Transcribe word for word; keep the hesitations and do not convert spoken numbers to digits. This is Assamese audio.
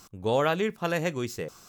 গড়আলিৰ ফালেহে গৈছে